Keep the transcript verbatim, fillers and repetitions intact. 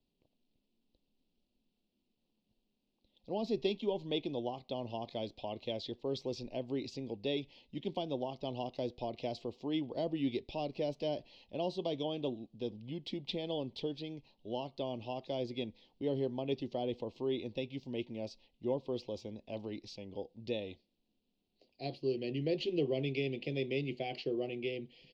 I want to say thank you all for making the Locked On Hawkeyes podcast your first listen every single day. You can find the Locked On Hawkeyes podcast for free wherever you get podcast at, and also by going to the YouTube channel and searching Locked On Hawkeyes. Again, we are here Monday through Friday for free, and thank you for making us your first listen every single day. Absolutely, man. You mentioned the running game and can they manufacture a running game.